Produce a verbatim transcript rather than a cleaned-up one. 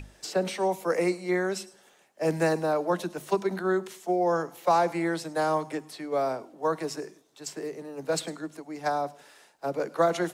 Central for eight years, and then uh, worked at the Flipping Group for five years, and now get to uh, work as a, just in an investment group that we have. Uh, but graduated